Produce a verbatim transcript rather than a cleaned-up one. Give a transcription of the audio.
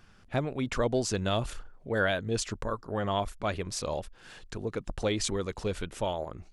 Haven't we troubles enough? Whereat Mister Parker went off by himself to look at the place where the cliff had fallen.